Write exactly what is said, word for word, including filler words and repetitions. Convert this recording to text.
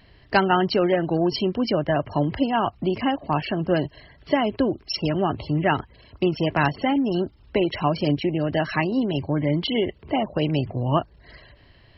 刚刚就任国务卿不久的蓬佩奥离开华盛顿，再度前往平壤，并且把三名被朝鲜拘留的韩裔美国人质带回美国。